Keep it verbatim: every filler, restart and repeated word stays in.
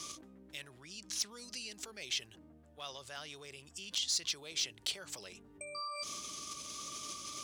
and read through the information while evaluating each situation carefully.